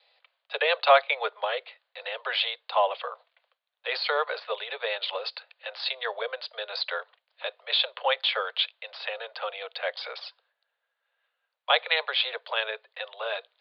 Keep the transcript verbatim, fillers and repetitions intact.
Today I'm talking with Mike and Amberjeet Tolliver. They serve as the lead evangelist and senior women's minister at Mission Point Church in San Antonio, Texas. Mike and Amberjeet have planted and led